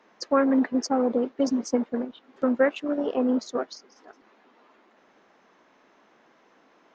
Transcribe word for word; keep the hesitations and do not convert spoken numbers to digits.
Transform and consolidate business information from virtually any source system.